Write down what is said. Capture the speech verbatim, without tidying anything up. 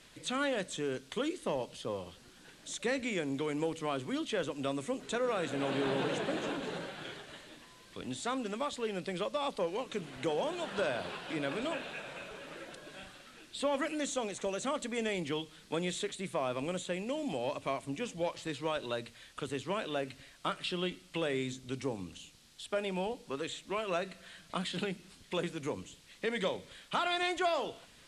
Retire to Cleethorpes or Skeggy and go in motorised wheelchairs up and down the front, terrorising all the old age pensioners. Putting sand in the Vaseline and things like that. I thought, what could go on up there? You never know. So I've written this song. It's called It's Hard to Be an Angel When You're sixty-five. I'm going to say no more apart from just watch this right leg, because this right leg actually plays the drums. Spenny more, but this right leg actually plays the drums. Here we go. How to be an angel